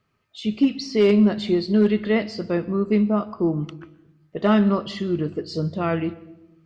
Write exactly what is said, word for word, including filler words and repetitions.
She keeps saying that she has no regrets about moving back home, but I'm not sure if it's entirely